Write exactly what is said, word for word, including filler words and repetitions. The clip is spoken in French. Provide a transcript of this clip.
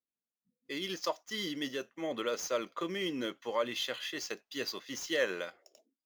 Et il sortit immédiatement de la salle commune pour aller chercher cette pièce officielle.